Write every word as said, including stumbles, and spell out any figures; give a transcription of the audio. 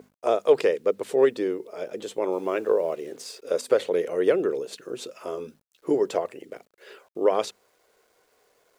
Uh, okay, but before we do, I, I just want to remind our audience, especially our younger listeners, um, who we're talking about. Ross